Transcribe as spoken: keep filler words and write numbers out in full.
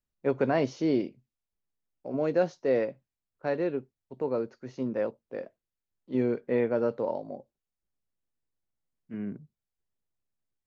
良くないし、思い出して帰れることが美しいんだよっていう映画だとは思う。うん。